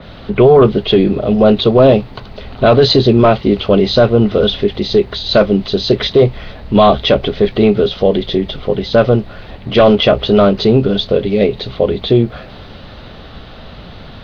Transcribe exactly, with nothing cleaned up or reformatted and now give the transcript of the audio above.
the door of the tomb and went away. Now this is in Matthew twenty-seven verse fifty-six, seven to sixty, Mark chapter fifteen verse forty-two to forty-seven, John chapter nineteen verse thirty-eight to forty-two,